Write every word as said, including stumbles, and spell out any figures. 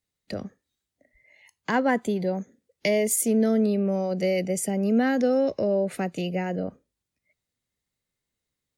Abatido es sinónimo de desanimado o fatigado.